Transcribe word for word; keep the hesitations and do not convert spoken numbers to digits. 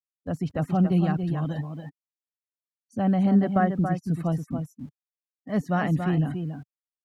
dass ich davongejagt wurde. Seine Hände ballten sich zu Fäusten. Es war ein Fehler.